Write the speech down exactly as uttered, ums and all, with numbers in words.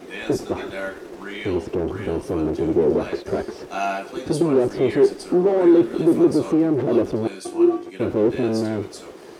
Dance looking dark, real, real fun tune to play. Uh, played this one for years. It's a really, really fun song. I love to play this one. You get up and dance to it, so